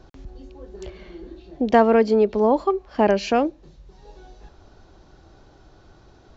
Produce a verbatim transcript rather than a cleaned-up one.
да вроде неплохо хорошо